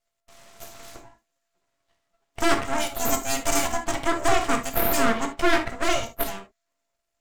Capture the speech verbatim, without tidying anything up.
Как выйти из этой игры? Это только выход и все. Ну как выйти?